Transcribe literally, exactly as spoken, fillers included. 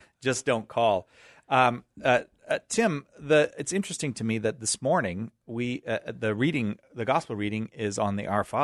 just don't call. Um, uh, uh, Tim, the it's interesting to me that this morning we uh, the reading, the gospel reading, is on the Our Father.